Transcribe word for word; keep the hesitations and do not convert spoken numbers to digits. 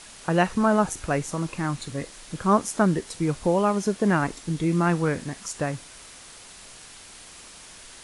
I left my last place on account of it. I can't stand it to be up all hours of the night and do my work next day.